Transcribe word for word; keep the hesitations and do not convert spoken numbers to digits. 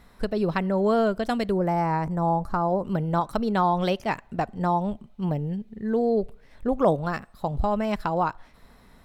คือไปอยู่ฮันโนเวอร์ก็ต้องไปดูแลน้องเขาเหมือนน้องเขามีน้องเล็กอ่ะแบบน้องเหมือนลูกลูกหลงอ่ะของพ่อแม่เขาอ่ะ